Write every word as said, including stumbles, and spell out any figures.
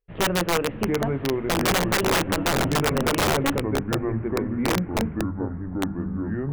Izquierda Progresista, Izquierda Progresista,